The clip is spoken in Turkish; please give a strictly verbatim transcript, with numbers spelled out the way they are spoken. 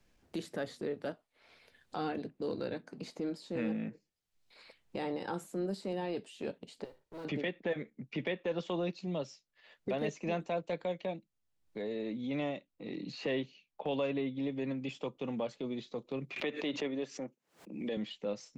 Diş taşları da ağırlıklı olarak içtiğimiz şeyler. Hmm. Yani aslında şeyler yapışıyor işte. Pipetle, pipetle de soda içilmez. Ben Pipet eskiden tel takarken e, yine e, şey kola ile ilgili benim diş doktorum, başka bir diş doktorum pipetle içebilirsin demişti aslında.